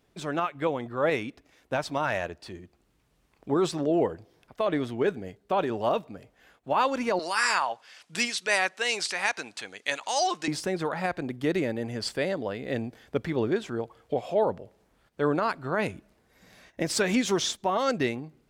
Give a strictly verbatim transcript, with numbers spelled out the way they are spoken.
things are not going great, that's my attitude. Where's the Lord? I thought he was with me. I thought he loved me. Why would he allow these bad things to happen to me? And all of these things that were happening to Gideon and his family and the people of Israel were horrible. They were not great. And so he's responding